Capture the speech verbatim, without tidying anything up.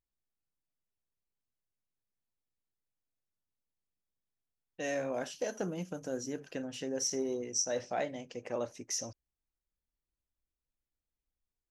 É, eu acho que é também fantasia, porque não chega a ser sci-fi, né? Que é aquela ficção.